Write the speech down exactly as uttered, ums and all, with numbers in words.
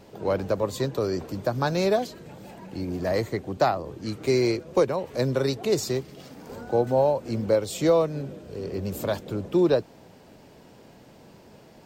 cuarenta por ciento de distintas maneras y la ha ejecutado. Y que, bueno, enriquece como inversión en infraestructura.